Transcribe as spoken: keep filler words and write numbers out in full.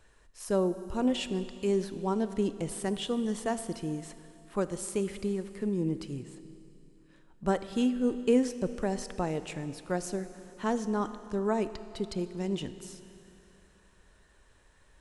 So punishment is one of the essential necessities for the safety of communities. But he who is oppressed by a transgressor has not the right to take vengeance.